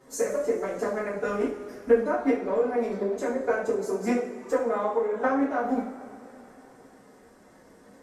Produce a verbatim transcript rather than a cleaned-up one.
sẽ phát triển mạnh trong hai năm tới. Đồng Tháp hiện có hơn hai nghìn bốn trăm héc ta trồng sầu riêng, trong đó có đến ba mươi ta vùng